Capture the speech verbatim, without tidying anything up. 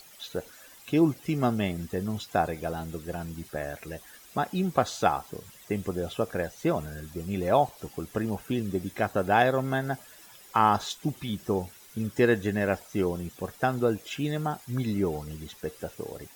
che ultimamente non sta regalando grandi perle, ma in passato, al tempo della sua creazione, nel duemilaotto, col primo film dedicato ad Iron Man, ha stupito intere generazioni, portando al cinema milioni di spettatori.